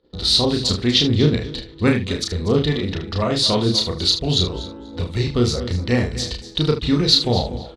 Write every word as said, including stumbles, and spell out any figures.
The solid separation unit, when it gets converted into dry solids for disposal, the vapors are condensed to the purest form